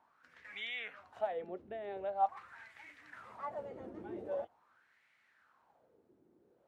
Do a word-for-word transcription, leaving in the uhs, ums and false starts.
นี่ไข่มดแดงนะครับ